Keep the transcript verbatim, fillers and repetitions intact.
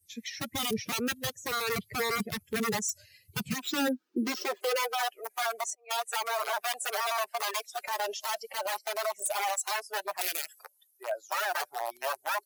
Schütteln und Schlamm mitwechseln. Und ich kümmere mich auch darum, dass die Kapsel ein bisschen schöner wird und vor allem ein bisschen gehaltsamer. Und auch wenn es dann immer von Elektriker oder Statiker reicht, dann will ich das einmal das Haus oder die Halle nachguckt. Ja, soll ja doch mal mehr Wort